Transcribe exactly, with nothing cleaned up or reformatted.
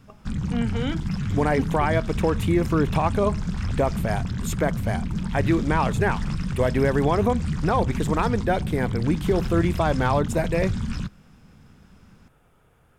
Mm-hmm. When I fry up a tortilla for a taco, duck fat, speck fat. I do it with mallards. Now, do I do every one of them? No, because when I'm in duck camp and we kill thirty-five mallards that day,